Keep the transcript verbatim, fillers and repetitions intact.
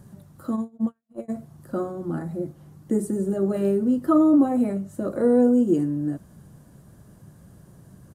Comb our hair, comb our hair. This is the way we comb our hair so early in the